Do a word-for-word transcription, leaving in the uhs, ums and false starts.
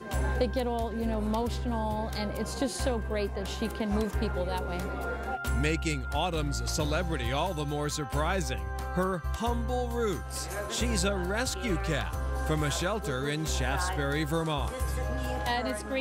They get all, you know, emotional, and it's just so great that she can move people that way. Making Autumn's celebrity all the more surprising, her humble roots. She's a rescue cat from a shelter in Shaftesbury, Vermont. And it's great.